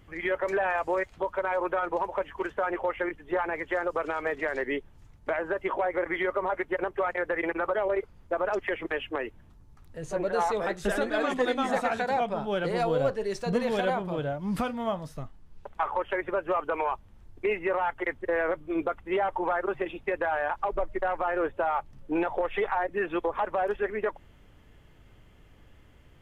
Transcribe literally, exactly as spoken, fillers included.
ڤیدیۆکەم لایە بۆ بۆ کەنای ڕوودان بۆ هەموو خەڵکی کوردستانی خۆشەویست جیهانێکی جیهان و بەرنامەی جیهانەبی بە عزەتی خوای گەر ڤیدیۆکەم هەگرت یان نەمتوانێت دەرینم لەبەرەوەی لەبەر ئەو چێشمێشمەی سەبەدەستی و حەدیث فەرموو مامۆستا خۆشەویستی بە جواب دەمەوە میزی ڕاکرد بەکتریاک و ڤایرۆسێکی تێدایە ئەو بەکتریا ڤایرۆستا نەخۆشی ئایدز و هەر ڤایرۆسێک